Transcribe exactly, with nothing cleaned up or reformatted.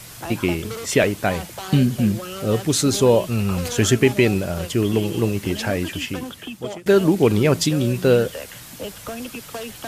递给下一代，嗯嗯，而不是说嗯随随便便呃就弄弄一碟菜出去。我觉得如果你要经营的